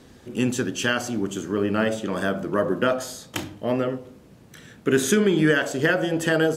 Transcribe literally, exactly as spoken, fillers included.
into the chassis, which is really nice. You don't have the rubber ducks on them. But assuming you actually have the antennas